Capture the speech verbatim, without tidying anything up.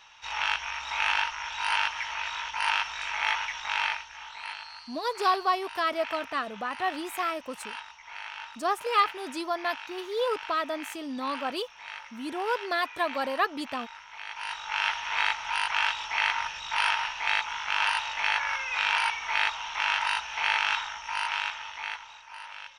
म जलवायु कार्यकर्ताहरूबाट रिसाएको छु जसले आफ्नो जीवनमा केही उत्पादनशील नगरी विरोध मात्र गरेर बिताउँछन्।